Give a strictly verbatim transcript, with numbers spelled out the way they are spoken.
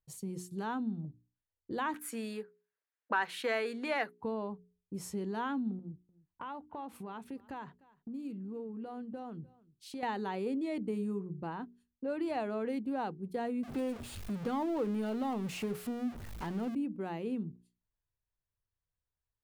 ẹ̀sìn Ìsìláàmù láti pàṣẹ ilé-ẹ̀kọ́ Ìsìláàmù Awqaf Áfíríkà ní ìlú London ṣe àlàyé ní èdè Yorùbá lórí ẹ̀rọ rédíò Àbújá wípé ìdánwò ni Ọlọ́run ṣe fún Ànábì Ibrahim